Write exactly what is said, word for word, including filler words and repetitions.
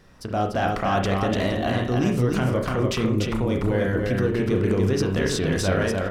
It's about that project, and, and, and I believe we're kind of approaching the point where people are going to be able to go visit there soon. Is that right?